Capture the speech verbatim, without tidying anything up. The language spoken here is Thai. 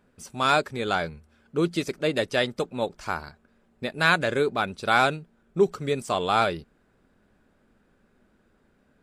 สมาร์คเนียลังดูจีสิกได้แต่ใจตกหมกถ่าเนน่าได้เรือบานจานลูกเมียนสอนลาย